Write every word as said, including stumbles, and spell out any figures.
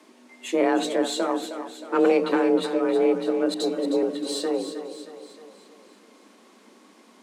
She asked herself, how many times do I need to listen to him to sing?